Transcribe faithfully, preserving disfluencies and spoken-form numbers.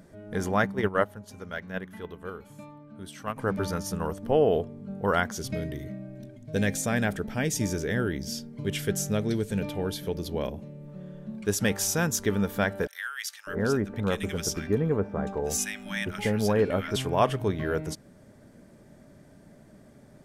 is likely a reference to the magnetic field of Earth, whose trunk represents the North Pole, or Axis Mundi. The next sign after Pisces is Aries, which fits snugly within a Taurus field as well. This makes sense given the fact that Aries can represent, Aries the, can beginning represent the beginning of a cycle, the same way it the ushers, same way it ushers the astrological year at the